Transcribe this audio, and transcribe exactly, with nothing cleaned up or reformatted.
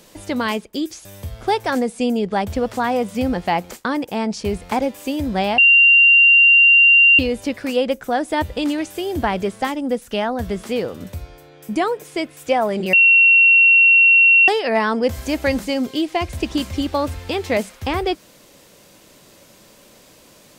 Customize each. Click on the scene you'd like to apply a zoom effect on and choose Edit Scene Layout. Choose to create a close-up in your scene by deciding the scale of the zoom. Don't sit still in your Play around with different zoom effects to keep people's interest and